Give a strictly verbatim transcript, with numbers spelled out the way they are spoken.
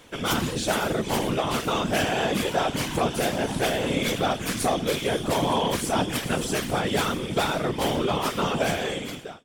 من شهر مولانا حیدر فاتح خیبر ساقی کوثر نفس پیامبر مولانا حیدر.